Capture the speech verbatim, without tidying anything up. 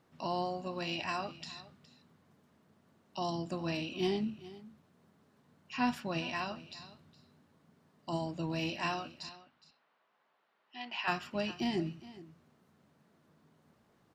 all the way out, all the way in, halfway out, all the way out, and halfway in.